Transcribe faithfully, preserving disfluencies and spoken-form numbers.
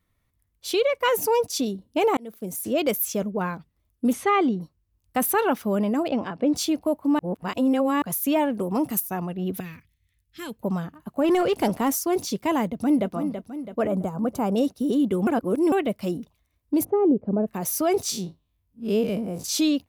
Shi dai kasuwanci yana nufin siye da siyarwa. Misali, ka sarrafa wani nau'in abinci ko kuma nawa ka siyar domin ka samu riba. Haka kuma akwai nau'ikan kasuwanci kala daban-daban waɗanda mutane ke yi domin raguwar da kai. Misali kamar kasuwanci ci